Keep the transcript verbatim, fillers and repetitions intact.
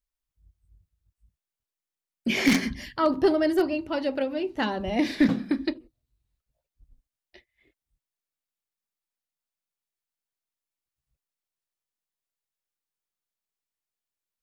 Al- Pelo menos alguém pode aproveitar, né?